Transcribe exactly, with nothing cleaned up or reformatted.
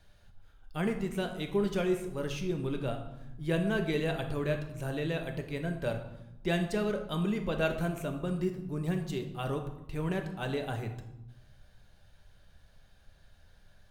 आणि तिचा एकोणचाळीस वर्षीय मुलगा यांना गेल्या आठवड्यात झालेल्या अटकेनंतर त्यांच्यावर अंमली पदार्थांसंबंधित गुन्ह्यांचे आरोप ठेवण्यात आले आहेत.